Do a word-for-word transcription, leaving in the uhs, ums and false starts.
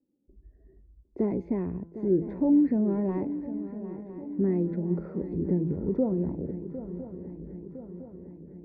在下自冲绳而来，卖一种可疑的油状药物。